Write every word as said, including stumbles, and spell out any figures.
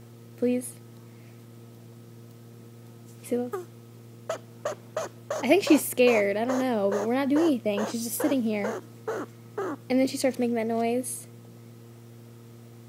Please. So, I think she's scared. I don't know, but we're not doing anything. She's just sitting here. And then she starts making that noise.